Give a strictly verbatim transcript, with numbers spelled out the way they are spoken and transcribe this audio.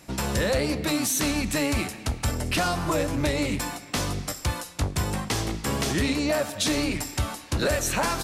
A, B, C, D, come with me. E, F, G, let's have